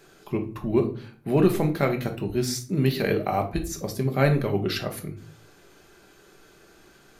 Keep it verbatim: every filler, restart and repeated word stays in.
Skulptur wurde vom Karikaturisten Michael Apitz aus dem Rheingau geschaffen.